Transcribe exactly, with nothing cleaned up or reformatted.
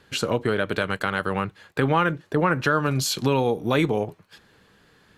the opioid epidemic on everyone. They wanted they wanted German's little label